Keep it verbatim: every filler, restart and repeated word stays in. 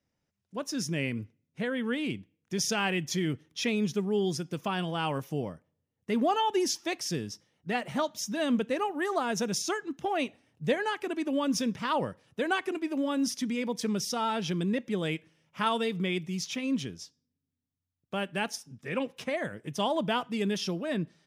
what's his name? Harry Reid decided to change the rules at the final hour for. They want all these fixes that helps them, but they don't realize at a certain point, they're not going to be the ones in power. They're not going to be the ones to be able to massage and manipulate how they've made these changes. But that's, they don't care. It's all about the initial win.